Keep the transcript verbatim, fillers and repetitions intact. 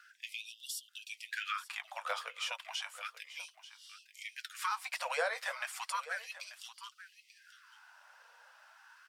הבינו לשרדות יקרה, כי הם כל כך רגישות כמו שהבאתם. בתקופה הוויקטוריאלית הם נפוצות באירופה.